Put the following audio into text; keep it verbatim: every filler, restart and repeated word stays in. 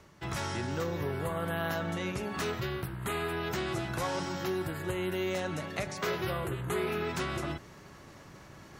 You know the one I mean. According to this lady and the experts all agree.